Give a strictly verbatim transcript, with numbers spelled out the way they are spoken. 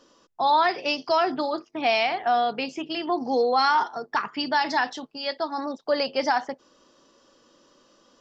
और एक और दोस्त है, बेसिकली वो गोवा अ, काफी बार जा चुकी है, तो हम उसको लेके जा सकते